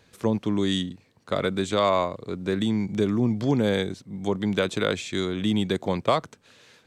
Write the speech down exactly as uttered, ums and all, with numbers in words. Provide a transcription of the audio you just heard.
frontului, care deja de, lin, de luni bune vorbim de aceleași linii de contact.